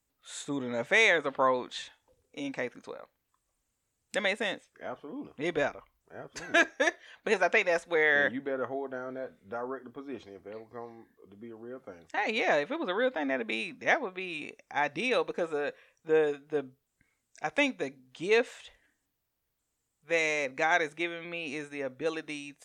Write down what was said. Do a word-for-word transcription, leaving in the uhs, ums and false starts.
student affairs approach in K through twelve. That makes sense? Absolutely. It better. Absolutely. Because I think that's where... Yeah, you better hold down that director position if it ever come to be a real thing. Hey, yeah. If it was a real thing, that'd be that would be ideal because of the, the... I think the gift that God has given me is the ability